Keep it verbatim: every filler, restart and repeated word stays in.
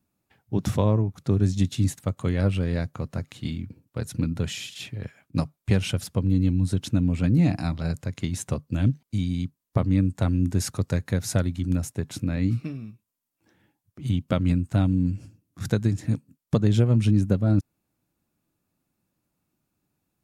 utworu, który z dzieciństwa kojarzę jako taki, powiedzmy, dość, no pierwsze wspomnienie muzyczne może nie, ale takie istotne. I pamiętam dyskotekę w sali gimnastycznej hmm. i pamiętam, wtedy podejrzewam, że nie zdawałem